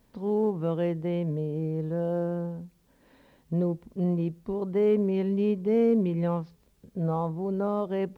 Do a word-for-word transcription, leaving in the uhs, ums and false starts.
trouverai des mille. Nous, ni pour des mille, ni des millions, non, vous n'aurez